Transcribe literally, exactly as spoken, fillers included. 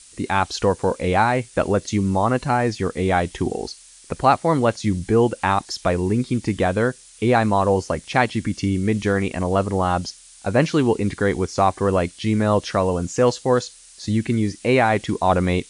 the App Store for A I that lets you monetize your A I tools. The platform lets you build apps by linking together A I models like ChatGPT, Midjourney, and Eleven Labs. Eventually will integrate with software like Gmail, Trello, and Salesforce, so you can use A I to automate